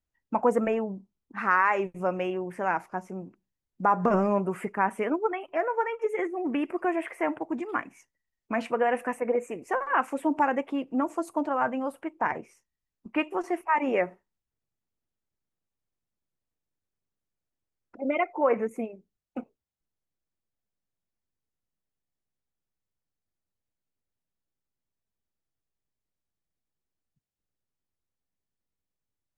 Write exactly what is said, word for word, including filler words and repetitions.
Uma coisa meio raiva, meio, sei lá, ficar assim, babando, ficar assim. Eu não vou nem, eu não vou nem dizer zumbi, porque eu já acho que isso é um pouco demais. Mas, tipo, a galera ficasse agressiva. Sei lá, fosse uma parada que não fosse controlada em hospitais. O que que você faria? Primeira coisa, assim.